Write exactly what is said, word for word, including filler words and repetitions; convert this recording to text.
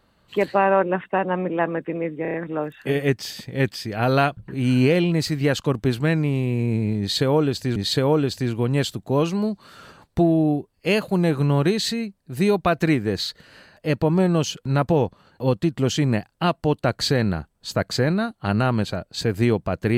και παρόλα αυτά να μιλάμε την ίδια γλώσσα. Ε, έτσι, έτσι. Αλλά οι Έλληνες οι διασκορπισμένοι σε όλες τις, σε όλες τις γωνιές του κόσμου που έχουν γνωρίσει δύο πατρίδες. Επομένως, να πω, ο τίτλος είναι «Από τα ξένα στα ξένα», ανάμεσα σε δύο πατρίδες.